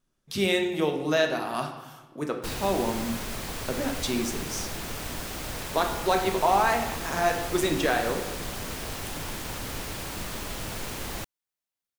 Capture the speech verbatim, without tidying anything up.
begin your letter with a poem about Jesus. Like, like if I had was in jail